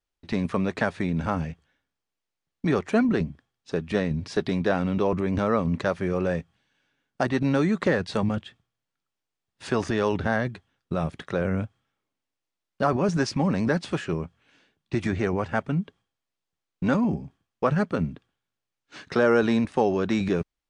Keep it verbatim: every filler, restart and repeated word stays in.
from the caffeine high. "You're trembling," said Jane, sitting down and ordering her own café au lait. "I didn't know you cared so much." "Filthy old hag," laughed Clara. "I was this morning, that's for sure. Did you hear what happened?" "No. What happened?" Clara leaned forward, eager.